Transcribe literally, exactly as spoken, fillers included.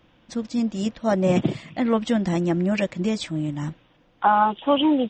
促进地拖呢，哎，罗不中他伢没有这肯定穷人啦。啊，促进的